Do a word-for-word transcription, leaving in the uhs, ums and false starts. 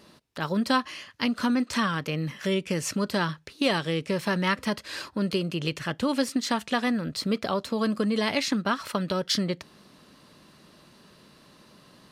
Darunter ein Kommentar, den Rilkes Mutter Pia Rilke vermerkt hat und den die Literaturwissenschaftlerin und Mitautorin Gunilla Eschenbach vom Deutschen Literatur